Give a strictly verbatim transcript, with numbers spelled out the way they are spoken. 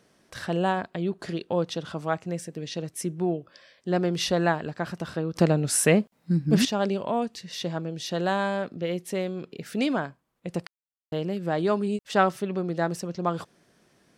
התחלה היו קריאות של חברי הכנסת ושל הציבור לממשלה לקחת אחריות על הנושא. Mm-hmm. אפשר לראות שהממשלה בעצם הפנימה את הקריאות האלה, והיום היא אפשר אפילו במידה מסוימת לומר